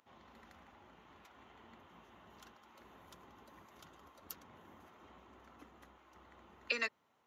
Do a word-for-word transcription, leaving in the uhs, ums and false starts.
In a